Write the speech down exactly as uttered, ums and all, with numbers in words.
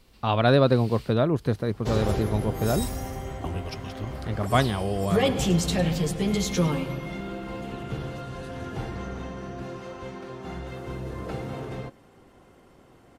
¿Habrá debate con Cospedal? ¿Usted está dispuesto a debatir con Cospedal? Hombre, por supuesto. ¿En campaña o...? Red Team's turret has been destroyed.